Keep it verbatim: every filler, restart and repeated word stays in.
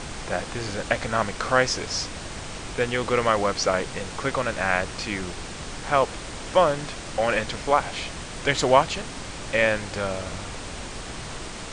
that this is an economic crisis, then you'll go to my website and click on an ad to help fund OnEnterFlash. Thanks for watching, and uh,